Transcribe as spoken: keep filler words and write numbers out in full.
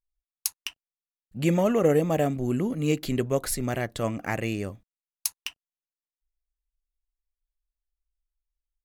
Gima oluorore marambulu ni e kind boksi maratong' ariyo.